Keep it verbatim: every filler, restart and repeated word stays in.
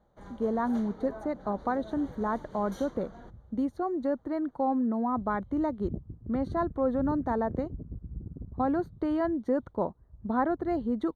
ᱜᱮᱞᱟᱝ ᱢᱩᱪᱟᱹᱫ ᱥᱮᱫ ᱚᱯᱟᱨᱮᱥᱚᱱ ᱯᱷᱞᱟᱰ ᱚᱨᱡᱚᱛᱮ ᱫᱤᱥᱚᱢ ᱡᱟᱹᱛᱨᱮᱱ ᱠᱚᱢ ᱱᱚᱣᱟ ᱵᱟᱹᱲᱛᱤ ᱞᱟᱹᱜᱤᱫ ᱢᱮᱥᱟᱞ ᱯᱨᱚᱡᱚᱱᱚᱱ ᱛᱟᱞᱟᱛᱮ ᱦᱚᱞᱥᱴᱮᱭᱱ ᱡᱟᱹᱛ ᱠᱚ ᱵᱷᱟᱨᱚᱛ ᱨᱮ ᱦᱤᱡᱩᱜ